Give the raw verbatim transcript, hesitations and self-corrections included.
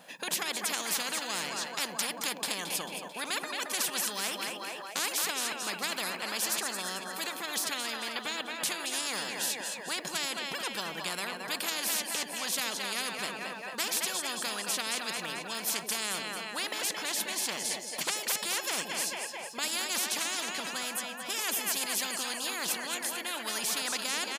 who tried to tell us otherwise and did get canceled. Remember what this was like? I saw my brother and my sister-in-law for the first time in about two years. We played pickleball together because it was out in the open. They still won't go inside with me, won't sit down. We miss Christmases, Thanksgivings. My youngest child complains he hasn't seen his uncle in years and wants to know, will he see him again?